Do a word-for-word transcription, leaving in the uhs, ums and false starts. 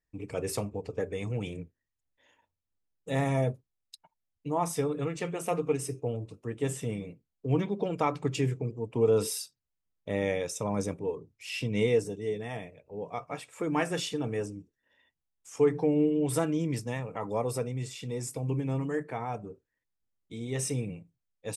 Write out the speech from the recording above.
Complicado, esse é um ponto até bem ruim. É, nossa, eu, eu não tinha pensado por esse ponto, porque assim, o único contato que eu tive com culturas, é, sei lá, um exemplo, chinesa ali, né? Ou, a- acho que foi mais da China mesmo. Foi com os animes, né? Agora os animes chineses estão dominando o mercado. E assim, é